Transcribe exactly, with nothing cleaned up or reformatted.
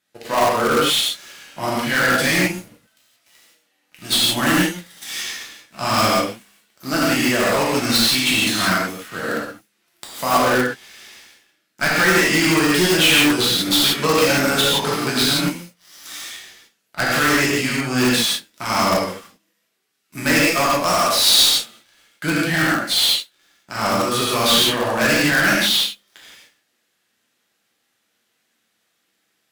Proverbs on parenting this morning. Uh, let me uh, open this teaching time with a prayer. Father, I pray that you would give us your wisdom as we look at this book of wisdom. I pray that you would uh, make of us good parents. Uh, those of us who are already parents,